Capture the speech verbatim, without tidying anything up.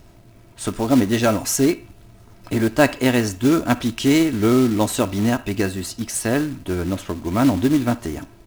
Ce programme est déjà lancé et le T A C R S deux impliquait le lanceur binaire Pegasus X L de Northrop Grumman en deux mille vingt et un.